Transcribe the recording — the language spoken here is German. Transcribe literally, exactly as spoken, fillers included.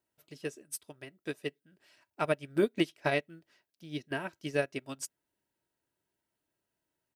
wissenschaftliches Instrument befinden, aber die Möglichkeiten, die nach dieser Demonstration